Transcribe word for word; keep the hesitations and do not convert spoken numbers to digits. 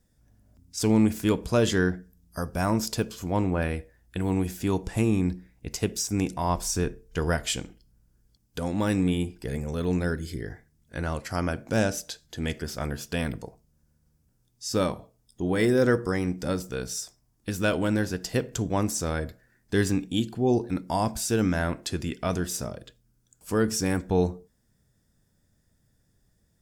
So when we feel pleasure, our balance tips one way, and when we feel pain, it tips in the opposite direction. Don't mind me getting a little nerdy here, and I'll try my best to make this understandable. So, the way that our brain does this is that when there's a tip to one side, there's an equal and opposite amount to the other side. For example,